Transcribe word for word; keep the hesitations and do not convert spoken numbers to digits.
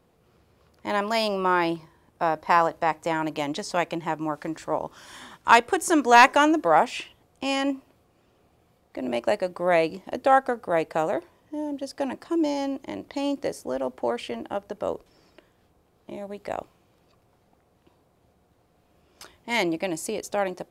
And I'm laying my uh, palette back down again just so I can have more control. I put some black on the brush and I'm going to make like a gray, a darker gray color. And I'm just going to come in and paint this little portion of the boat. There we go. And you're going to see it starting to